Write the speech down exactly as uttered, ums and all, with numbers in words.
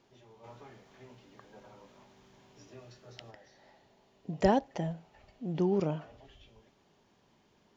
дата дура